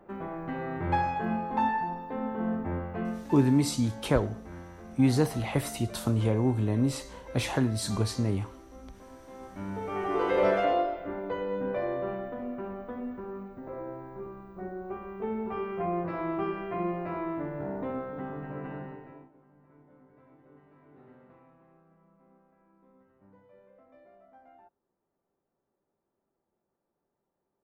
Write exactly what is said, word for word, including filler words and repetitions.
Udem-is yekkaw, yuza-t lḥift yeṭṭfen gar wuglan-is acḥal d iseggasen-aya.